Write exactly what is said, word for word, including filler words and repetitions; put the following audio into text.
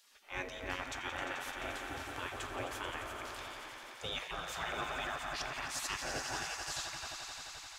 and the magnitude N F A nine twenty-five. The forty millimeter version has seven planes.